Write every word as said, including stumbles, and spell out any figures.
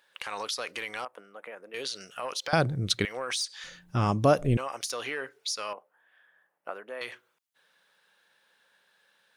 kind of looks like getting up and looking at the news and, oh, it's bad and it's getting worse. Um, but, you know, I'm still here. So another day.